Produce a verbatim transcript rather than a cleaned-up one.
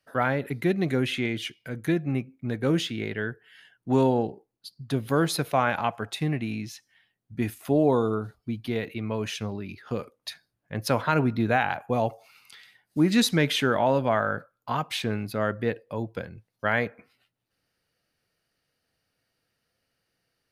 right? A good negotiator, a good ne- negotiator will s- diversify opportunities before we get emotionally hooked. And so how do we do that? Well, we just make sure all of our options are a bit open, right?